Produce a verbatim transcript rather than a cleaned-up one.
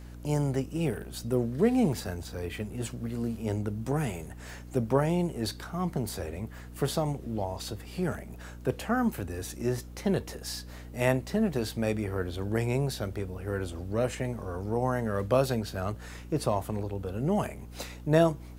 in the ears. The ringing sensation is really in the brain. The brain is compensating for some loss of hearing. The term for this is tinnitus, and tinnitus may be heard as a ringing. Some people hear it as a rushing or a roaring or a buzzing sound. It's often a little bit annoying. Now,